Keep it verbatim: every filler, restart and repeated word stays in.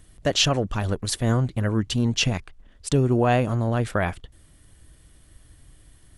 That shuttle pilot was found in a routine check, stowed away on the life raft.